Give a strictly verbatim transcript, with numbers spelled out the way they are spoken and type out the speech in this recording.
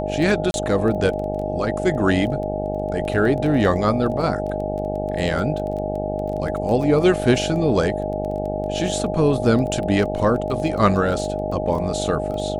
she had discovered that, like the grebe, they carried their young on their back, and, like all the other fish in the lake, she supposed them to be a part of the unrest up on the surface.